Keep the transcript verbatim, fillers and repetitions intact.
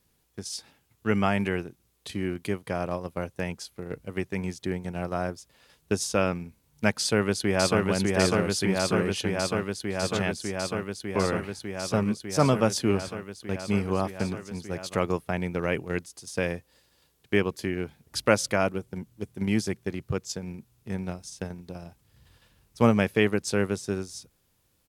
This reminder that to give God all of our thanks for everything He's doing in our lives. This um, next service we have service on Wednesday, we have service we have service we have service we have service we have service we have service we have some some of us who like me who often it seems like struggle finding the right words to say, to be able to express God with the with the music that He puts in in us, and uh, it's one of my favorite services.